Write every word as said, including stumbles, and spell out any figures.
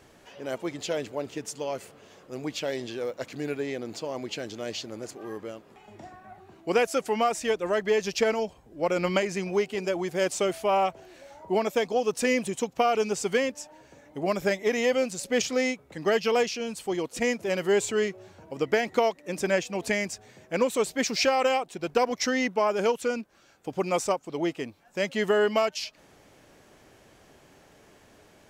You know, if we can change one kid's life, then we change a, a community, and in time we change a nation, and that's what we're about. Well, that's it from us here at the Rugby Edge channel. What an amazing weekend that we've had so far. We want to thank all the teams who took part in this event. We want to thank Eddie Evans especially. Congratulations for your tenth anniversary of the Bangkok International Tent. And also a special shout out to the Doubletree by the Hilton for putting us up for the weekend. Thank you very much.